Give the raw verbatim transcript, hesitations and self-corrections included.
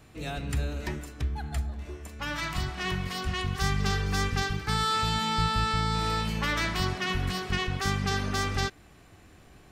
යන්න